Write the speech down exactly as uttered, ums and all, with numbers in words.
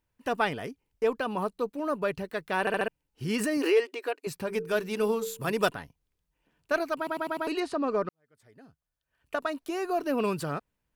तपाईँलाई एउटा महत्त्वपूर्ण बैठकका कारण हिजै रेल टिकट स्थगित गरिदिनुहोस् भनी बताएँ, तर तपाईँ अहिलेसम्म गर्नुभएको छैन। तपाईँ के गर्दै हुनुहुन्छ, हँ?